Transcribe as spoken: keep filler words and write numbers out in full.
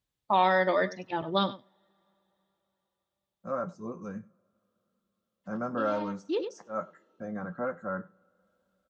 card or take out a loan. Oh, absolutely. I remember I And was yeah, stuck paying on a credit card.